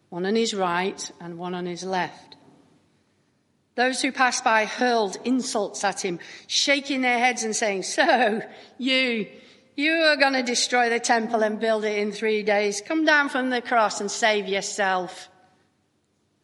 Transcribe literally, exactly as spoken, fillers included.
one on his right and one on his left. Those who passed by hurled insults at him, shaking their heads and saying, "So, you, you are going to destroy the temple and build it in three days. Come down from the cross and save yourself."